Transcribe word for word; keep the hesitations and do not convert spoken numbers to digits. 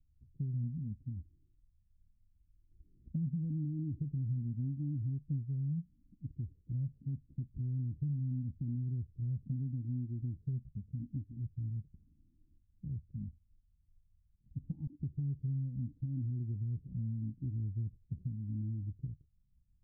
Verstehen ihr kann. Manche werden meinen, ich hätte mich an die Regeln halten sollen. Auf das Strafrechtskriterium und hinnehmen, dass man nur der Strafenlegerin gegen Schuldbekenntnis ausscheidet. So ist das. Ich verachte Folter und scheinheilige Weicheier und ihre selbstgefällige Naivität.